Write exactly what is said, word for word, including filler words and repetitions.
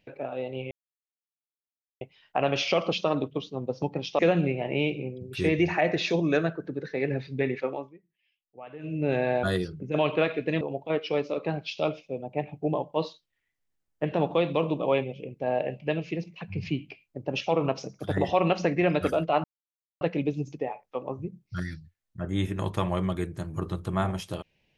يعني انا مش شرط اشتغل دكتور سنان، بس ممكن اشتغل كده، ان يعني ايه، مش هي اوكي. دي حياه الشغل اللي انا كنت متخيلها في بالي، فاهم قصدي؟ وبعدين آه، ايوه. زي ما قلت لك الدنيا بتبقى مقيد شويه، سواء كان هتشتغل في مكان حكومه او خاص، انت مقيد برضو باوامر. انت انت دايما في ناس بتتحكم فيك، انت مش حر بنفسك. انت تبقى ايوه. حر بنفسك دي لما تبقى انت عندك البيزنس بتاعك، فاهم قصدي؟ ايوه. ما دي نقطة مهمة جدا برضه، انت مهما اشتغلت